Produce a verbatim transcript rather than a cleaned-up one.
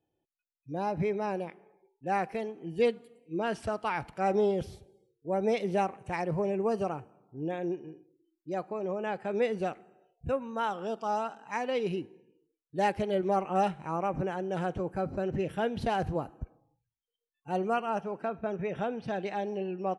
ما في مانع، لكن زد ما استطعت قميص ومئزر، تعرفون الوزرة يكون هناك مئزر ثم غطاء عليه، لكن المرأة عرفنا أنها تكفن في خمسة أثواب. المرأة تكفن في خمسة لأن